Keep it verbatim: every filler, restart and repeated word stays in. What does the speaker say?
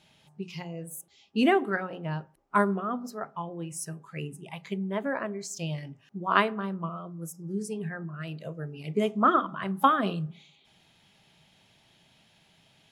Because, you know, growing up, our moms were always so crazy. I could never understand why my mom was losing her mind over me. I'd be like, Mom, I'm fine.